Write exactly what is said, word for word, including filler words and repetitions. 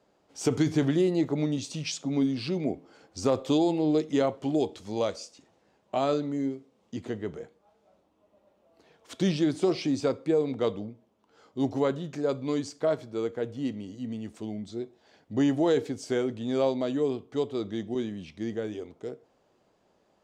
Сопротивление коммунистическому режиму затронуло и оплот власти – армию и ка гэ бэ. В тысяча девятьсот шестьдесят первом году руководитель одной из кафедр Академии имени Фрунзе, боевой офицер, генерал-майор Петр Григорьевич Григоренко,